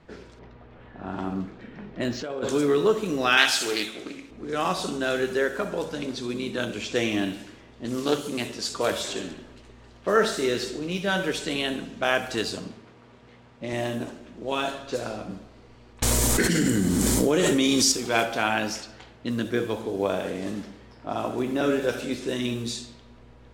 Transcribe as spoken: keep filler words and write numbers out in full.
Um, and so as we were looking last week, we, we also noted there are a couple of things we need to understand in looking at this question. First is we need to understand baptism and what um, what it means to be baptized in the biblical way. And uh, we noted a few things